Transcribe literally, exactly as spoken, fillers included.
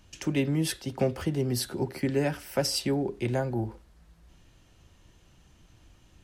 tous les muscles, y compris les muscles oculaires, faciaux et linguaux.